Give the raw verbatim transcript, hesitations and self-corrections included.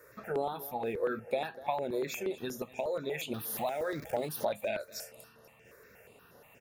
Macrophyly, or bat pollination, is the pollination of flowering plants by bats.